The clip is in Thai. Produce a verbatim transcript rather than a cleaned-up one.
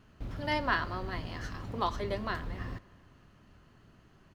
เพิ่งได้หมามาใหม่อะค่ะคุณหมอเคยเลี้ยงหมาไหมคะ